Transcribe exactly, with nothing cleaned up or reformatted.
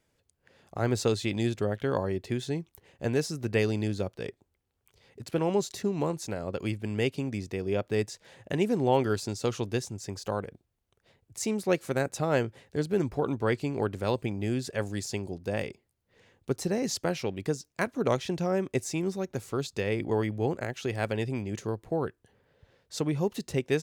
I'm Associate News Director Arya Tusi, and this is the Daily News Update. It's been almost two months now that we've been making these daily updates, and even longer since social distancing started. It seems like for that time, there's been important breaking or developing news every single day. But today is special because at production time, it seems like the first day where we won't actually have anything new to report. So we hope to take this